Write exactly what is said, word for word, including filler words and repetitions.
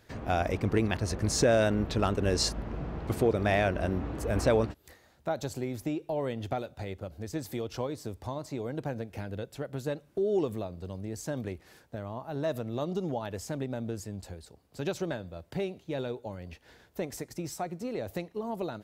Uh, it can bring matters of concern to Londoners before the Mayor and, and, and so on. That just leaves the orange ballot paper. This is for your choice of party or independent candidate to represent all of London on the Assembly. There are eleven London-wide Assembly members in total. So just remember, pink, yellow, orange. Think sixties psychedelia, think lava lamp.